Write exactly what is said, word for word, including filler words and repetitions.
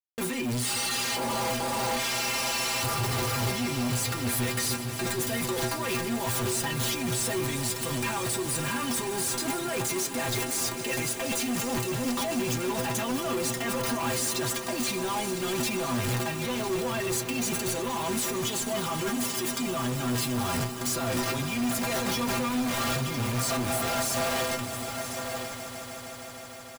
these, you need Screwfix, because they've got great new offers and huge savings from power tools and hand tools to the latest gadgets. Get this eighteen volt wood combi drill at our lowest ever price, just eighty-nine ninety-nine, and Yale wireless easy fit alarms from just one hundred fifty-nine ninety-nine. So, when you need to get the job done, you need Screwfix.